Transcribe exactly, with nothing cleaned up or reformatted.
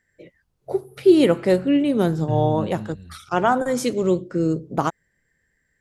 코피 이렇게 흘리면서 약간 음, 가라는 식으로 그